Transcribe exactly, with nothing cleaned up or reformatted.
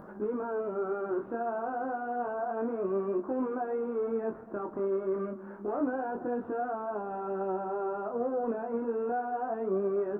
لمن شاء منكم أن يستقيم وما تشاءون إلا أن